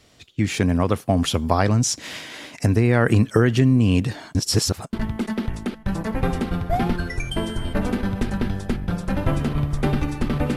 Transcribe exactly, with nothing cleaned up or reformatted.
persecution and other forms of violence, and they are in urgent need.